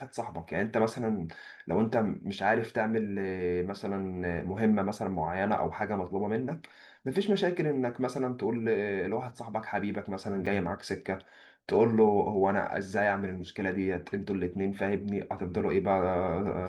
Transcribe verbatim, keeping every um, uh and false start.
واحد صاحبك. يعني انت مثلا لو انت مش عارف تعمل آه، مثلا مهمه مثلا معينه او حاجه مطلوبه منك، مفيش مشاكل انك مثلا تقول ل- لواحد صاحبك حبيبك مثلا جاي معاك سكه، تقول له هو انا ازاي اعمل المشكله ديت، انتوا الاتنين فاهمني هتفضلوا ايه بقى